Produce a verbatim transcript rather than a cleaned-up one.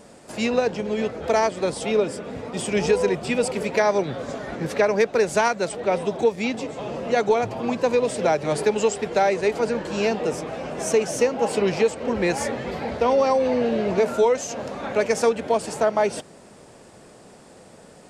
Fila diminuiu o prazo das filas de cirurgias eletivas que ficavam, que ficaram represadas por causa do Covid e agora com muita velocidade. Nós temos hospitais aí fazendo quinhentas, seiscentas cirurgias por mês. Então é um reforço para que a saúde possa estar mais